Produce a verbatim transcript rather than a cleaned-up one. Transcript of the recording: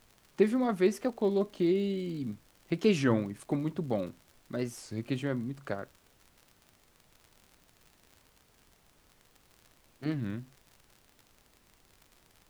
Teve uma vez que eu coloquei requeijão e ficou muito bom. Mas requeijão é muito caro. Uhum.